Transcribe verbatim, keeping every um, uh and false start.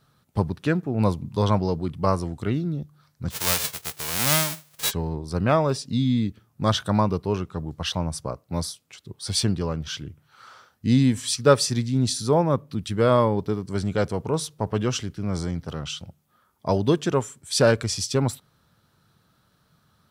по буткемпу. У нас должна была быть база в Украине. Началась эта война, все замялось, и наша команда тоже как бы пошла на спад. У нас что-то совсем дела не шли. И всегда в середине сезона у тебя вот этот возникает вопрос, попадешь ли ты на The International. А у дотеров вся экосистема...